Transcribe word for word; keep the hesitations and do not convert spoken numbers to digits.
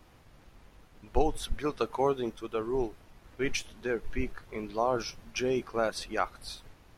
Boats built according to the rule reached their peak in large J-class yachts.